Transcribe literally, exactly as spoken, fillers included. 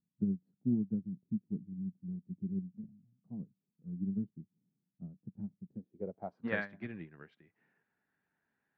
the school doesn't teach what you need to know to get into college or university uh, to pass the test. You got to pass the yeah, test yeah. to get into university.